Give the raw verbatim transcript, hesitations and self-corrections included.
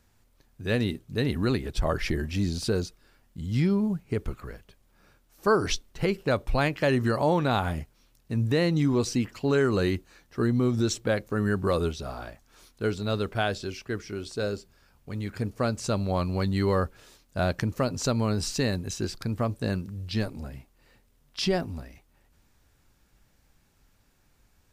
Then he, then he really gets harsh here. Jesus says, you hypocrite, first take the plank out of your own eye, and then you will see clearly to remove the speck from your brother's eye. There's another passage of Scripture that says, when you confront someone, when you are uh, confronting someone in sin, it says, confront them gently. Gently.